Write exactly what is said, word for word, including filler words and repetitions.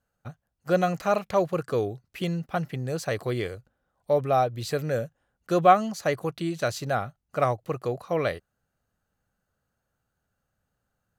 गोनांथार थावफोरखौ फिन फानफिननो सायख'यो, अब्ला बिसोरनो गोबां सायख'थि जासिना ग्राहकफोरखौ खावलाय।